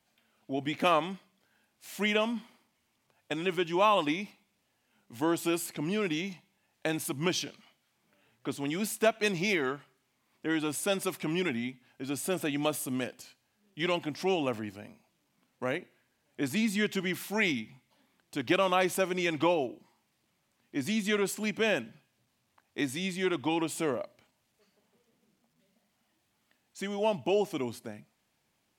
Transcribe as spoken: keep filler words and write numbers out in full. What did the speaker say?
will become freedom and individuality versus community and submission. Because when you step in here, there is a sense of community. There's a sense that you must submit. You don't control everything, right? It's easier to be free, to get on I seventy and go. It's easier to sleep in. It's easier to go to syrup. See, we want both of those things.